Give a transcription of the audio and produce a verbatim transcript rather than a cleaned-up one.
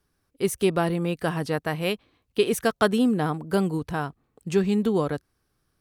اس کے بارے میں کہا جاتا ہے کہ اس کا قدیم نام گنگو تھا جو ہندو عورت